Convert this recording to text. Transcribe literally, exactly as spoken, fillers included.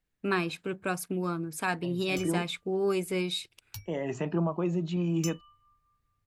mais para o próximo ano, sabe? Em É sempre, realizar um- as coisas. é sempre uma coisa de